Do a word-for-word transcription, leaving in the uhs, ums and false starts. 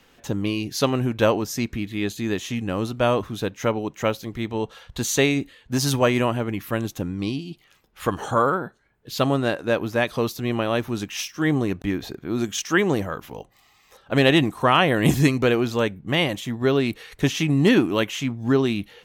to me, someone who dealt with C P T S D that she knows about, who's had trouble with trusting people, to say this is why you don't have any friends to me from her, someone that, that was that close to me in my life, was extremely abusive. It was extremely hurtful. I mean, I didn't cry or anything, but it was like, man, she really, because she knew, like she really